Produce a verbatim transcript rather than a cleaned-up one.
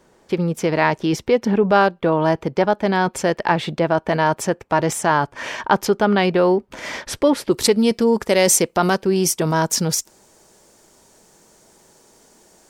Návštěvníci vrátí zpět zhruba do let devatenáct set až devatenáct set padesát. A co tam najdou? Spoustu předmětů, které si pamatují z domácností.